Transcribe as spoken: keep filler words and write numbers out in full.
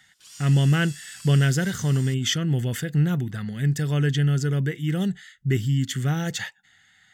اما من با نظر خانم ایشان موافق نبودم و انتقال جنازه را به ایران به هیچ وجه